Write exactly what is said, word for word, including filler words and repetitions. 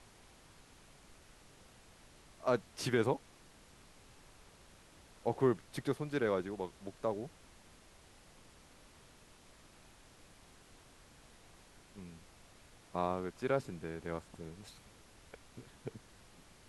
아, 집에서? 어, 그걸 직접 손질해가지고 막 먹다고? 음. 아, 그 찌라신데 내가 봤을 때는.